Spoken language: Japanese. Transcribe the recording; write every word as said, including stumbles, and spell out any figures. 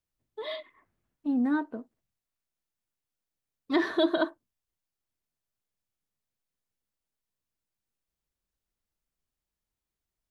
いいなと。